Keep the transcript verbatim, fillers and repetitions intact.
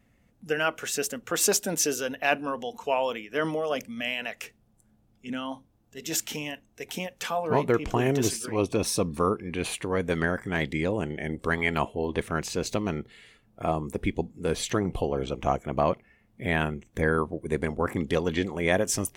they're not persistent. Persistence is an admirable quality. They're more like manic, you know? They just can't, they can't tolerate well, their people plan was, was to subvert and destroy the American ideal and, and bring in a whole different system. And um, the people, the string pullers I'm talking about, and they're, they've been working diligently at it since